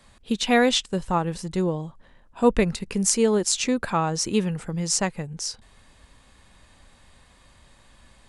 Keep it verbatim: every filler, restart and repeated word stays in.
He cherished the thought of the duel, hoping to conceal its true cause even from his seconds.